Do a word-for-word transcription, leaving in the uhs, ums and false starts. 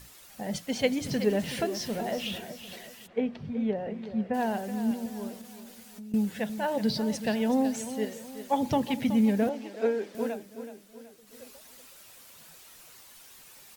heu, spécialiste de la faune sauvage et qui, heu, qui va nous, nous faire part de son expérience en tant qu'épidémiologue. Euh, oh là, oh là.